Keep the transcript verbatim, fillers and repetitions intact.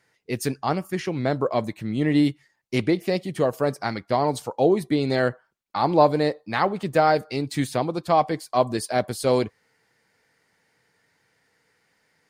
It's an unofficial member of the community. A big thank you to our friends at McDonald's for always being there. I'm loving it. Now we could dive into some of the topics of this episode.